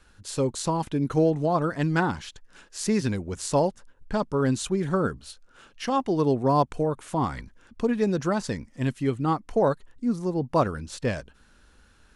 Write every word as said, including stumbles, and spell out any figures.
Soak soft in cold water and mashed. Season it with salt, pepper, and sweet herbs. Chop a little raw pork fine. Put it in the dressing, and if you have not pork, use a little butter instead.